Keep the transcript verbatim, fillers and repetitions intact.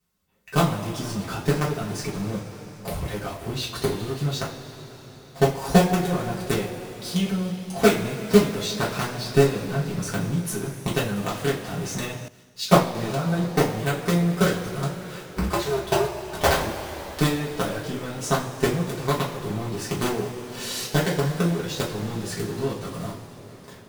我慢できずに買って食べたんですけども、これが美味しくて驚きました。ホクホクではなくて、黄色の濃いねっとりとした感じで、なんて言いますかね、蜜みたいなのが溢れてたんですね。しかも値段がいっぽんにひゃくえんくらいだったかな。昔はとってた焼き芋屋さんってもっと高かったと思うんですけど、大体ごひゃくえんぐらいしたと思うんですけど、どうだったかな。